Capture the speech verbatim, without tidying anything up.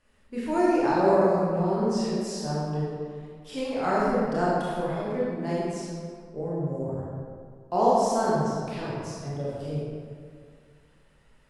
Before the hour of nones had sounded, King Arthur dubbed four hundred knights or more, all sons of counts and of kings.